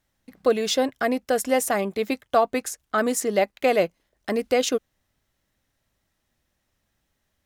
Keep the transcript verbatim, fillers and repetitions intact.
pollution आनी तसले scientific topics आमी सिलॅक्ट केले आनी ते शूट